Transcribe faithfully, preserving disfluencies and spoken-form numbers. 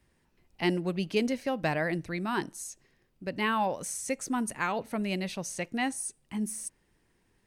and would begin to feel better in three months. But now, six months out from the initial sickness, and